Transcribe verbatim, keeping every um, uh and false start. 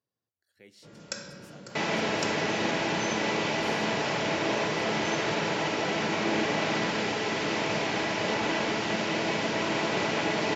recht interessant.